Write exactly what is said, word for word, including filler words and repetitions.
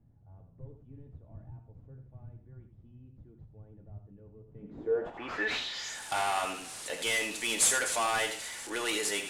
Uh, both units are Apple certified. Very key to explain about the NovoThink Surge pieces. Um, again, being certified really is a